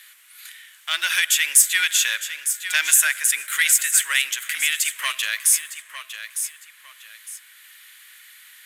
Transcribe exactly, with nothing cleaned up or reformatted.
Under Ho Ching's stewardship, Temasek has increased its range of community projects